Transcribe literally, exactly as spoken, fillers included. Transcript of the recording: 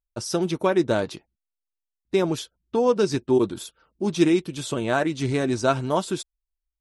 ação de qualidade. Temos, todas e todos, o direito de sonhar e de realizar nossos